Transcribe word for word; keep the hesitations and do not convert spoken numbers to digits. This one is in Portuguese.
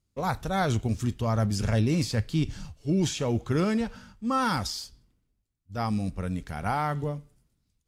lá atrás, o conflito árabe-israelense, aqui Rússia, Ucrânia, mas dá a mão para Nicarágua,